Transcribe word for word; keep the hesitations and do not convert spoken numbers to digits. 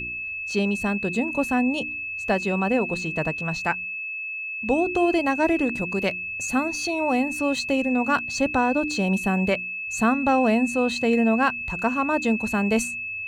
ちえみさんとじゅんこさんにスタジオまでお越しいただきました。冒頭で流れる曲で三線を演奏しているのがシェパードちえみさんで、サンバを演奏しているのが高浜純子さんです。